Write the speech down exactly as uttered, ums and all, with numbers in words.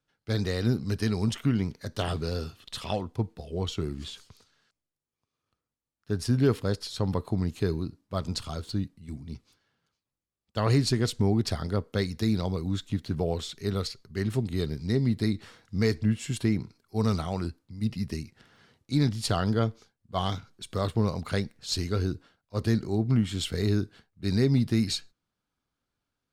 Blandt andet med den undskyldning, at der har været travlt på borgerservice. Den tidligere frist, som var kommunikeret ud, var den tredivte juni. Der var helt sikkert smukke tanker bag ideen om at udskifte vores ellers velfungerende NemID med et nyt system under navnet MitID. En af de tanker var spørgsmålet omkring sikkerhed og den åbenlyse svaghed ved NemID's